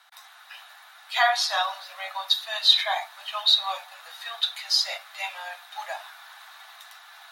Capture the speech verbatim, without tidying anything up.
Carousel was the record's first track, which also opened the Filter Cassette demo Buddha.